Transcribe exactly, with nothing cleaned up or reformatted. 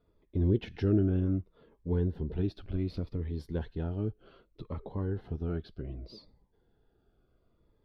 in which a journeyman went from place to place after his Lehrjahre to acquire further experience.